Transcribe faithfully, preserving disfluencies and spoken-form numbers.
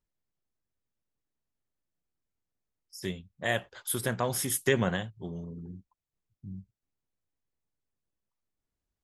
Sim. É, sustentar um sistema, né? Um...